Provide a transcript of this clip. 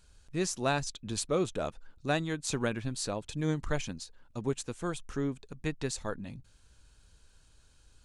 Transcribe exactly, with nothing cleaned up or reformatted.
This last disposed of, Lanyard surrendered himself to new impressions, of which the first proved a bit disheartening.